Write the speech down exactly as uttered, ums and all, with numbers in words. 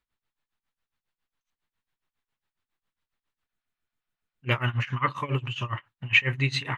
لا، انا مش معاك خالص بصراحة، انا شايف دي سي